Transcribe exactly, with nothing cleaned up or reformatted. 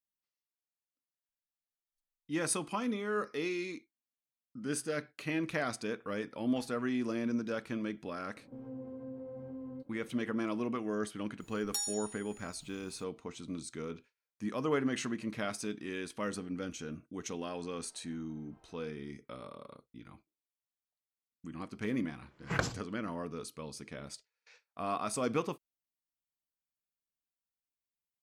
Yeah, so Pioneer, a this deck can cast it, right? Almost every land in the deck can make black. We have to make our mana a little bit worse. We don't get to play the four Fabled Passages, so push isn't as good. The other way to make sure we can cast it is Fires of Invention, which allows us to play, uh, you know, we don't have to pay any mana. It doesn't matter how hard the spell is to cast. Uh, so I built a